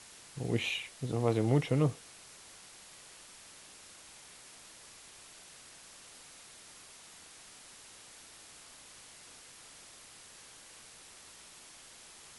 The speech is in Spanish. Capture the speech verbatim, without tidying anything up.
Uy, eso fue hace mucho, ¿no?